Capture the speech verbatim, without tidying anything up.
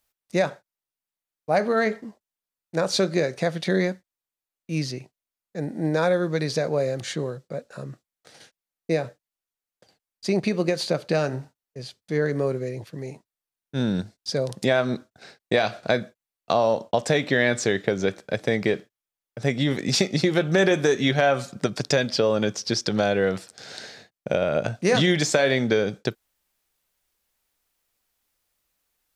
Yeah. Library, not so good. Cafeteria, easy. And not everybody's that way, I'm sure. But um, yeah, seeing people get stuff done is very motivating for me. Mm. So yeah, um, yeah, I, I'll I'll take your answer because I I think it, I think you've you've admitted that you have the potential, and it's just a matter of uh, yeah. you deciding to to.